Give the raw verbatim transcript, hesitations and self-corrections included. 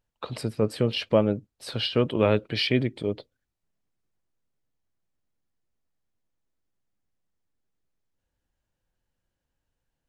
Konzentrationsspanne zerstört oder halt beschädigt wird.